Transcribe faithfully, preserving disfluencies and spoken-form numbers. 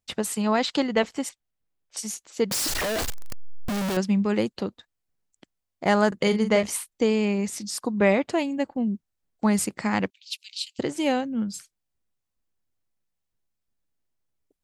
Tipo assim, eu acho que ele deve ter se- se- sido. Meu Deus, me embolei todo. Ela, ele deve ter se descoberto ainda com, com esse cara, porque tipo, ele tinha treze anos.